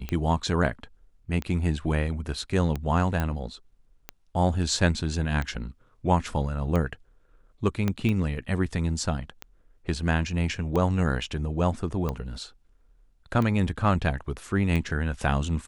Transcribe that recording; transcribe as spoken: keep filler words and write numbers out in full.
He walks erect, making his way with the skill of wild animals, all his senses in action, watchful and alert, looking keenly at everything in sight, his imagination well nourished in the wealth of the wilderness, coming into contact with free nature in a thousand